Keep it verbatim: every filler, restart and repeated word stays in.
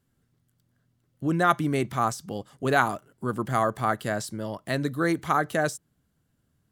would not be made possible without River Power Podcast Mill and the great podcast